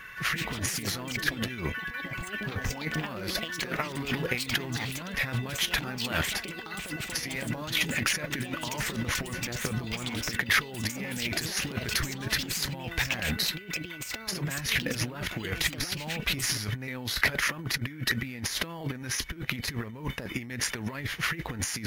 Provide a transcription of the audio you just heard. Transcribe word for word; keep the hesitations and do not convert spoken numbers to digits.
frequencies on to-do. The point was that our little angel did not have much time left. Sebastian accepted an offer the fourth death of the one with the control D N A to slip between the two small pads. Sebastian is left with two small pieces of nails cut from to-do to be installed in the spooky two remote that emits the right frequencies.